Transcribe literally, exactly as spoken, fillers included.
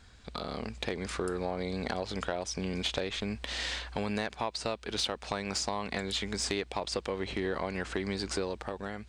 um, take me for longing, Alison Krauss and Union Station. And when that pops up, it'll start playing the song, and as you can see, it pops up over here on your Free Musiczilla program.